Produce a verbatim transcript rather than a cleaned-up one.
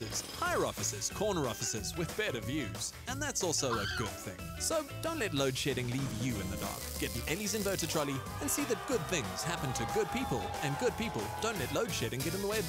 higher offices, corner offices with better views. And that's also a good thing. So don't let load shedding leave you in the dark. Get an Ellie's inverter trolley and see that good things happen to good people, and good people don't let load shedding get in the way of